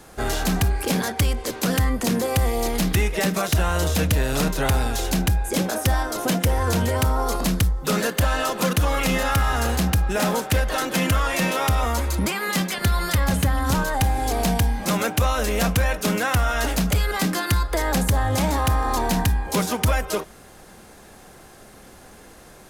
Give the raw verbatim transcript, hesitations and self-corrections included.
quien a ti te puede entender. Di que el pasado se quedó atrás. Si el pasado fue el que dolió, ¿dónde está la oportunidad? La busqué tanto y no llegó. Dime que no me vas a joder. No me podría perdonar. Dime que no te vas a alejar. Por supuesto.